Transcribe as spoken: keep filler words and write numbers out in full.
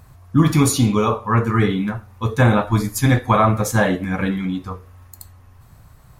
L'ultimo singolo, "Red Rain", ottenne la posizione quarantasei nel Regno Unito.